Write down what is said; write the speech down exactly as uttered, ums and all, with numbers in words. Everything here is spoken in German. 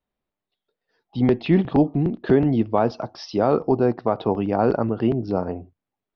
Die Methylgruppen können jeweils axial oder äquatorial am Ring sein.